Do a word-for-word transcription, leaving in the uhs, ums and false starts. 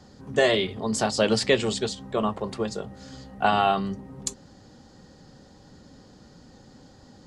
day on Saturday. The schedule's just gone up on Twitter. Um,